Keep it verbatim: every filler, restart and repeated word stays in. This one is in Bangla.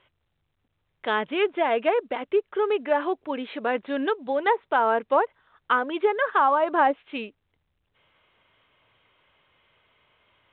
কাজের জায়গায় ব্যতিক্রমী গ্রাহক পরিষেবার জন্য বোনাস পাওয়ার পর আমি যেন হাওয়ায় ভাসছি।